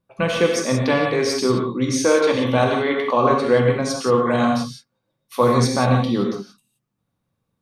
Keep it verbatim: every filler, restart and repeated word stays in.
Partnership's intent is to research and evaluate college readiness programs for Hispanic youth.